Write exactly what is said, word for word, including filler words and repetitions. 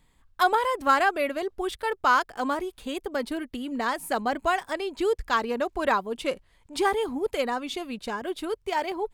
અમારા દ્વારા મેળવેલ પુષ્કળ પાક અમારી ખેતમજૂર ટીમના સમર્પણ અને જૂથ કાર્યનો પુરાવો છે. જ્યારે હું તેના વિશે વિચારું છું ત્યારે હું